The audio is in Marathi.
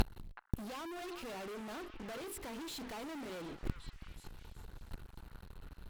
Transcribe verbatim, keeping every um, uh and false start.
यामुळे खेळाडूंना बरेच काही शिकायला मिळेल.